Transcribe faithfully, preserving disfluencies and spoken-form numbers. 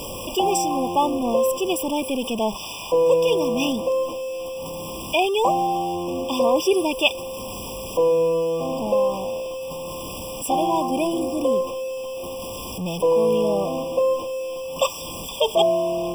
吹き虫もバンも好きで揃えてるけど、ポケがメイン。営業？あ、お昼だけ。それはグレインフリー。猫用。